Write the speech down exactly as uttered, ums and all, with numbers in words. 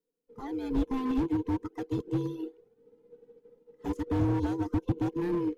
ถ้าแม่มีแผลดูตัวปกติดีใครจะไปรู้แล้วว่าเขาผิดแบบนั้น